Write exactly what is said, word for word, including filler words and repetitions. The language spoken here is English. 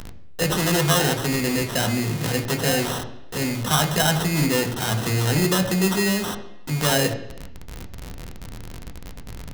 It's a little harder for me to make that move, right? Because in podcasting, you don't have to. Are you about to do this? But